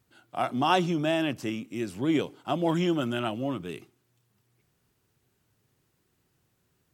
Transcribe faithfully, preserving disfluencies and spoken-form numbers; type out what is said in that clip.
My humanity is real. I'm more human than I want to be.